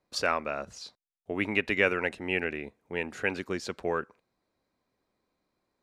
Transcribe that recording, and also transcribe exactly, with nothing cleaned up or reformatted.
Sound baths. When we can get together in a community, we intrinsically support